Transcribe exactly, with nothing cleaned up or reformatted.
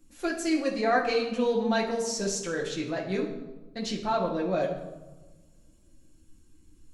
Footsie with the Archangel Michael's sister if she'd let you, and she probably would.